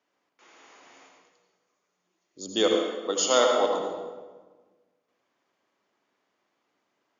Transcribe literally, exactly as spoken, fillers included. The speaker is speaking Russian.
сбер большая охота